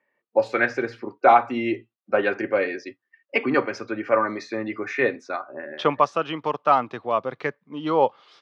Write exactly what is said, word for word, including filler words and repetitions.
possono essere sfruttati dagli altri paesi. E quindi ho pensato di fare una missione di coscienza. Eh. C'è un passaggio importante qua, perché io